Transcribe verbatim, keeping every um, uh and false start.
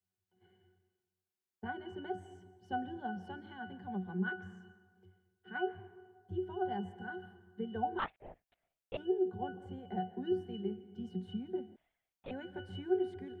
Der er en sms, som lyder sådan her. Den kommer fra Max. Hej, de får deres straf ved lovmagt. Ingen grund til at udstille disse tyve. Det er jo ikke for tyvenes skyld.